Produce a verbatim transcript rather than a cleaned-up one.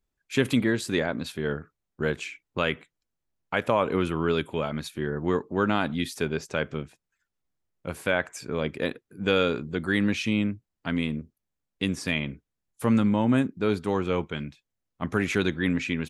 Shifting gears to the atmosphere, Rich, like I thought it was a really cool atmosphere. We're we're not used to this type of effect. Like the the Green Machine, I mean, insane. From the moment those doors opened, I'm pretty sure the Green Machine was